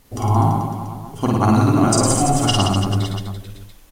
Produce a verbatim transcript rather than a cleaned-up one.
Opar von anderen als Affront verstanden wird.